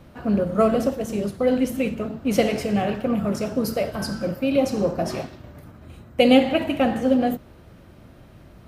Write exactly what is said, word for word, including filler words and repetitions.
con los roles ofrecidos por el distrito y seleccionar el que mejor se ajuste a su perfil y a su vocación. Tener practicantes en una